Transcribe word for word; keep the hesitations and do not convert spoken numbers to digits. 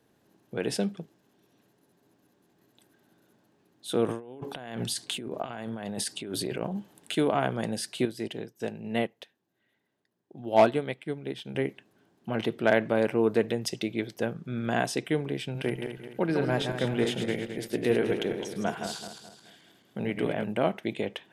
Very simple. So rho times Qi minus Q zero. Qi minus Q zero is the net volume accumulation rate multiplied by rho, the density, gives the mass accumulation rate. What is the mass accumulation rate? Is the derivative of mass. When we do m dot, we get